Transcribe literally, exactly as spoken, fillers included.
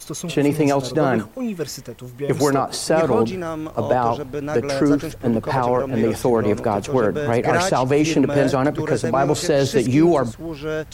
Is anything else done if we're not settled about the truth and the power and the authority of God's Word, right? Our salvation depends on it because the Bible says that you are